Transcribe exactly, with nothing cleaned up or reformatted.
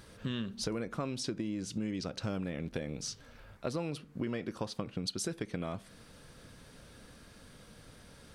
Hmm. So when it comes to these movies like Terminator and things, as long as we make the cost function specific enough,